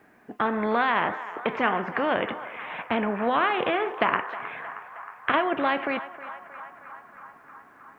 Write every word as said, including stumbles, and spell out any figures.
unless it sounds good. And why is that? I would like for you